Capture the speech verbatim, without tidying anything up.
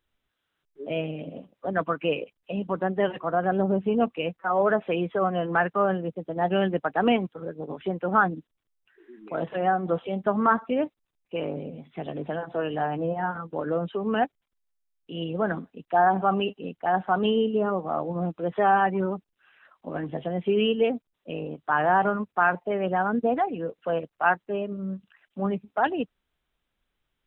Eh, bueno, porque es importante recordar a los vecinos que esta obra se hizo en el marco del bicentenario del departamento, de los doscientos años. Por eso eran doscientos mástiles que se realizaron sobre la avenida Boulogne-sur-Mer, y bueno, y cada, fami y cada familia o algunos empresarios, organizaciones civiles, eh, pagaron parte de la bandera y fue parte municipal y